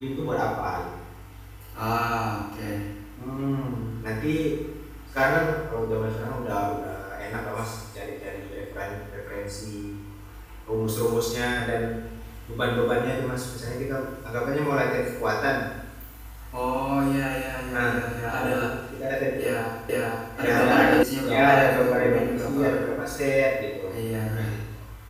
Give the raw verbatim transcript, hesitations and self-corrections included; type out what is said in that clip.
itu buat apa? Ah, oke. Okay. Hmm, nanti sekarang kalau zaman sekarang udah udah enak lah mas cari-cari referen, referensi rumus-rumusnya dan beban-bebannya itu mas. Misalnya kita anggapannya mau latihan kekuatan. Oh iya iya iya. Nah, ya, ada kita ada ya ya ada beberapa referensinya. Ya ada beberapa referensi, ada beberapa set gitu. Iya. Nah,